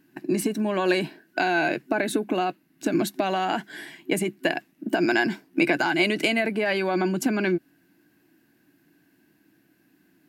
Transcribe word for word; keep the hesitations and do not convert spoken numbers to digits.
niin sitten mulla oli ää, pari suklaa, semmoista palaa ja sitten tämmöinen, mikä tää on, ei nyt energiajuoma, mutta semmoinen